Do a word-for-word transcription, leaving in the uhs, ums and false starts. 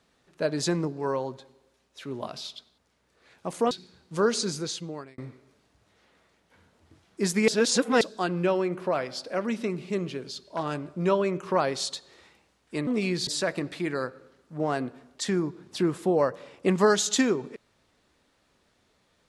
that is in the world through lust. Now, from verses this morning is the emphasis on knowing Christ. Everything hinges on knowing Christ in these Second Peter one, two through four. In verse two,